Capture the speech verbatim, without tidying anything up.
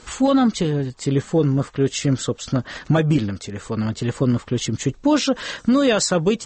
фоном, телефон мы включим, собственно, мобильным телефоном, а телефон мы включим чуть позже. Ну и о событиях